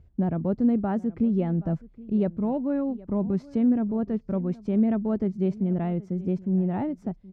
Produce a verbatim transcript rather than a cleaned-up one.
наработанной базы клиентов. И я пробую, пробую с теми работать, пробую с теми работать, здесь мне нравится, здесь мне не нравится.